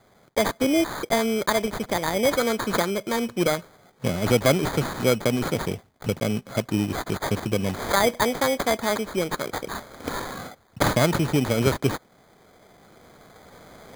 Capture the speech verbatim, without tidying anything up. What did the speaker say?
Das bin ich ähm, allerdings nicht alleine, sondern zusammen mit meinem Bruder. Ja, also dann ist das, ja, dann ist das so. Ja, dann habt ihr das Geschäft übernommen. Seit Anfang zwanzig vierundzwanzig. zwanzig vierundzwanzig, das, das